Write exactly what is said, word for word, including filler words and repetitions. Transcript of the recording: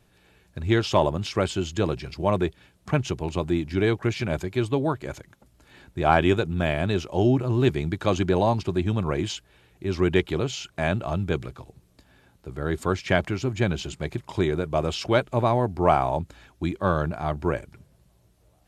And here Solomon stresses diligence. One of the principles of the Judeo-Christian ethic is the work ethic. The idea that man is owed a living because he belongs to the human race is ridiculous and unbiblical. The very first chapters of Genesis make it clear that by the sweat of our brow we earn our bread.